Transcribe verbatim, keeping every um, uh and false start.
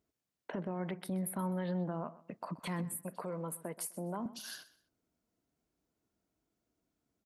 Tabii oradaki insanların da kendisini koruması açısından.